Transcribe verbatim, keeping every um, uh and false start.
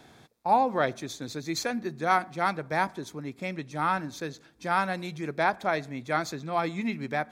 all righteousness. As he said to John the Baptist when he came to John and says, John, I need you to baptize me. John says, no, you need to be baptized.